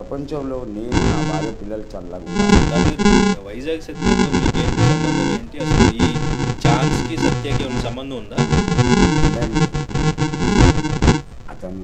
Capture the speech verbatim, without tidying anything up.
ప్రపంచంలో నేను నా భార్య పిల్లలు చల్లగా వైజాగ్ సత్యతో సంబంధం ఏంటి? అసలు ఈ ఛాన్స్కి సత్యకి ఉన్న సంబంధం ఉందా? అతను